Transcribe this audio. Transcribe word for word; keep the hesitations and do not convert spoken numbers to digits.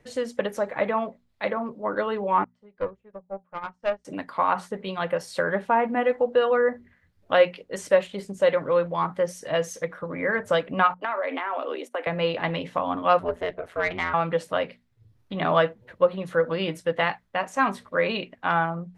but it's like I don't I don't really want to go through the whole process and the cost of being like a certified medical biller, like especially since I don't really want this as a career. It's like not not right now, at least. Like I may I may fall in love with it, but for right now I'm just like, you know, like looking for leads. But that that sounds great. Um